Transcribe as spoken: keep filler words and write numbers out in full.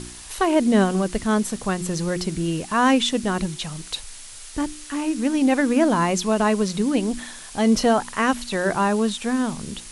If I had known what the consequences were to be, I should not have jumped. But I really never realized what I was doing until after I was drowned.